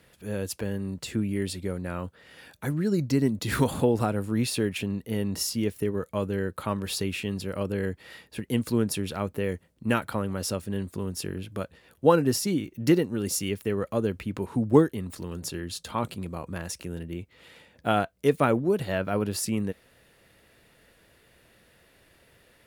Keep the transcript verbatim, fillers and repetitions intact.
uh, it's been two years ago now, I really didn't do a whole lot of research and, and see if there were other conversations or other sort of influencers out there, not calling myself an influencer, but wanted to see, didn't really see if there were other people who were influencers talking about masculinity. Uh, if I would have, I would have seen that